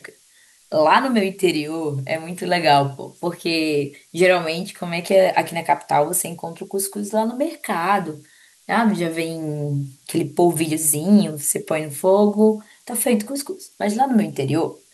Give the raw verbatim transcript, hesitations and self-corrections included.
Lá no meu interior é muito legal, pô, porque geralmente, como é que é aqui na capital você encontra o cuscuz lá no mercado, sabe? Já vem aquele polvilhozinho, você põe no fogo, tá feito cuscuz. Mas lá no meu interior.